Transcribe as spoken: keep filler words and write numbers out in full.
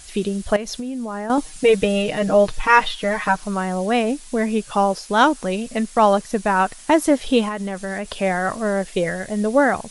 feeding place, meanwhile, may be an old pasture half a mile away, where he calls loudly and frolics about as if he had never a care or a fear in the world.